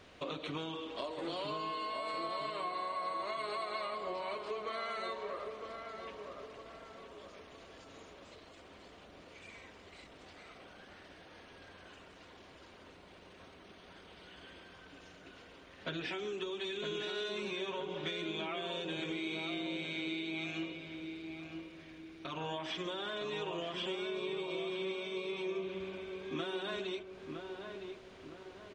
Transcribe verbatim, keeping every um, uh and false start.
أكبر الله أكبر. الحمد لله رب العالمين الرحمن الرحيم مالك